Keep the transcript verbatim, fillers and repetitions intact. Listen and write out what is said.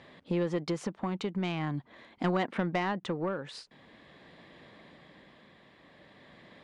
He was a disappointed man and went from bad to worse.